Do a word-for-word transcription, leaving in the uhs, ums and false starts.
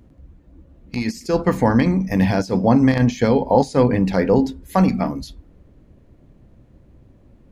He is still performing and has a one-man show also entitled "Funny Bones".